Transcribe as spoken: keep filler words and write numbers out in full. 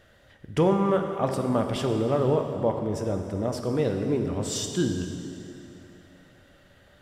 De, alltså de här personerna då, bakom incidenterna ska mer eller mindre ha styrt